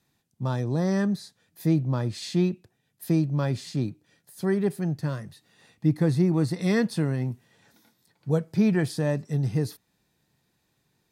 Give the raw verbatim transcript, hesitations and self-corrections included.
My lambs, feed my sheep, feed my sheep. Three different times. Because he was answering what Peter said in his